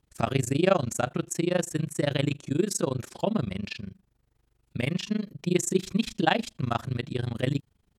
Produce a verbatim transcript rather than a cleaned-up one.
Pharisäer und Sadduzäer sind sehr religiöse und fromme Menschen. Menschen, die es sich nicht leicht machen mit ihrem Reli-